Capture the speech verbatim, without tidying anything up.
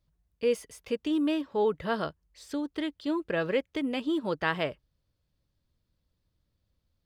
इस स्थिति में हो ढः सूत्र क्यों प्रवृत्त नहीं होता है?